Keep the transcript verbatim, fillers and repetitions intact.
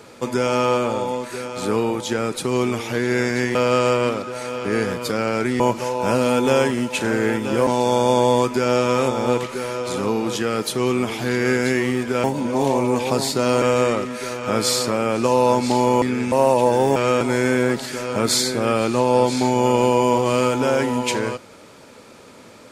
زوجة الحياة بهترین عليك يادر زوجة الحيدر أم الحسن السلام عليك السلام عليك